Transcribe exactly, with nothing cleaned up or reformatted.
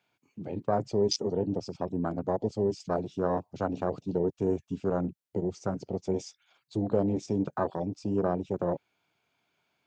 weltweit so ist oder eben, dass es halt in meiner Bubble so ist, weil ich ja wahrscheinlich auch die Leute, die für einen Bewusstseinsprozess zugänglich sind, auch anziehe, weil ich ja da